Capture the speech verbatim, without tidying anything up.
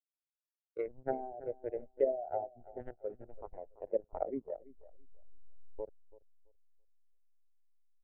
es una referencia a un sistema político de las Maravilla.